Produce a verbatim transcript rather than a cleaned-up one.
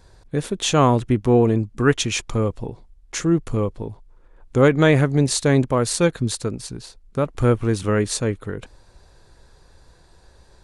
If a child be born in British purple, true purple, though it may have been stained by circumstances, that purple is very sacred.